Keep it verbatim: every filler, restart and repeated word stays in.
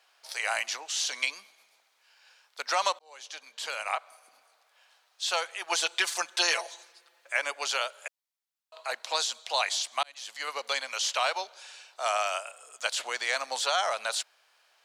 the Angels singing. The drummer boys didn't turn up, so it was a different deal, and it was a, a pleasant place. Mangers, if you've ever been in a stable, uh, that's where the animals are, and that's